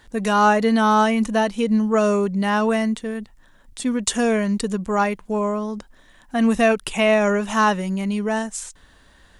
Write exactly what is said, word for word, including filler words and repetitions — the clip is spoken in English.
The guide and I into that hidden road now entered, to return to the bright world, and without care of having any rest.